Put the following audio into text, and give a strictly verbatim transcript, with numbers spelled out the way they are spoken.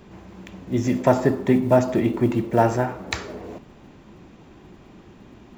Is it faster to take bus to Equity Plaza?